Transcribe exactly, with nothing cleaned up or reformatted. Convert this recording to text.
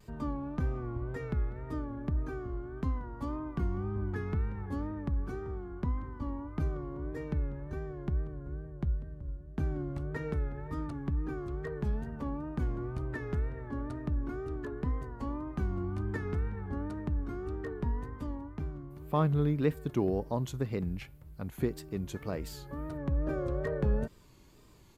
Finally, lift the door onto the hinge and fit into place.